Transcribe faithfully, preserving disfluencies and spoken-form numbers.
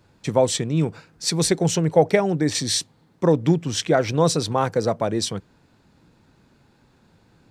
ativar o sininho se você consome qualquer um desses produtos que as nossas marcas apareçam aqui.